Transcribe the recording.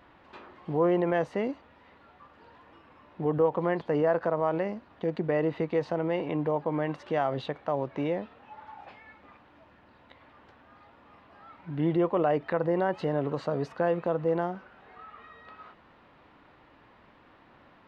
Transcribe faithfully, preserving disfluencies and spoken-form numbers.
वो इनमें से वो डॉक्यूमेंट तैयार करवा ले, क्योंकि वेरिफिकेशन में इन डॉक्यूमेंट्स की आवश्यकता होती है। वीडियो को लाइक कर देना, चैनल को सब्सक्राइब कर देना।